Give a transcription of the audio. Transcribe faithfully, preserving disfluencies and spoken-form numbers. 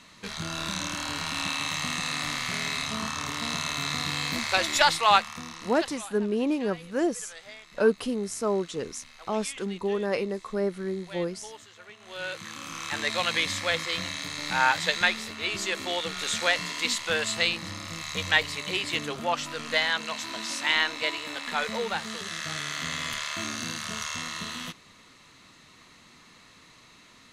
So it's just like... What is the meaning of this, O King's soldiers? Asked Umgona in a quavering voice. Horses are in work and they're going to be sweating, uh, so it makes it easier for them to sweat, to disperse heat. It makes it easier to wash them down, not so much sand getting in the coat, all that sort of stuff.